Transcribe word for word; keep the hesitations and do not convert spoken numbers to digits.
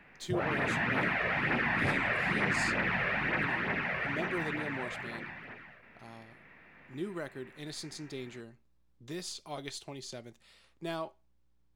to Horace Wright. And he's you know, a member of the Neil Morse Band. Uh, new record, Innocence in Danger, this August twenty-seventh. Now,